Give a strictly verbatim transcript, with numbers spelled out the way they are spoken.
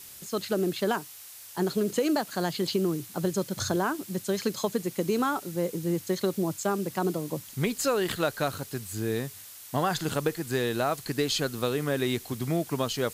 יסוד של הממשלה. אנחנו נמצאים בהתחלה של שינוי, אבל זאת התחלה, וצריך לדחוף את זה קדימה, וזה צריך להיות מועצם בכמה דרגות. מי צריך לקחת את זה, ממש לחבק את זה אליו, כדי שהדברים האלה יקודמו, כלומר שיהפכו